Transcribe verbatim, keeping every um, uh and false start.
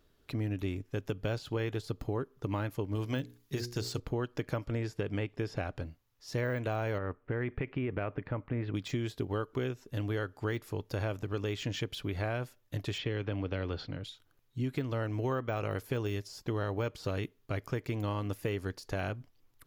community that the best way to support the mindful movement is to support the companies that make this happen. Sarah and I are very picky about the companies we choose to work with, and we are grateful to have the relationships we have and to share them with our listeners. You can learn more about our affiliates through our website by clicking on the Favorites tab,